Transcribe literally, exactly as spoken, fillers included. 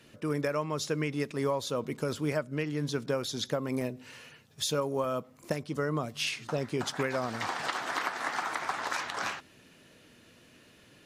Doing that almost immediately also because we have millions of doses coming in. So uh, thank you very much. Thank you. It's a great honor.